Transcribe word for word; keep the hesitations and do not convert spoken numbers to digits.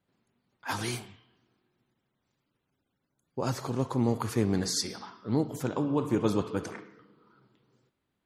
عظيم. وأذكر لكم موقفين من السيرة. الموقف الأول في غزوة بدر.